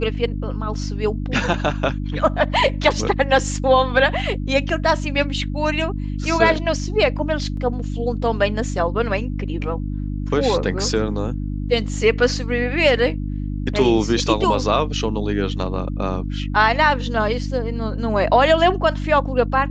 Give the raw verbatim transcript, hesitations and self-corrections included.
fotografia mal se vê o ponto que ele está na sombra e aquilo está assim mesmo escuro e Sim. o gajo não se vê. Como eles camuflam tão bem na selva, não é incrível? Pois, Fogo. Tem que ser, não é? Tem de ser para sobreviver, hein? E tu é viste e algumas tu? aves ou não ligas nada a aves? Ah, aves não, isso não, não é. Olha, eu lembro quando fui ao Kruger Park